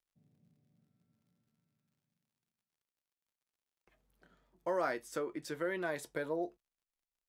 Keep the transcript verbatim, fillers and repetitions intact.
Alright, so it's a very nice pedal.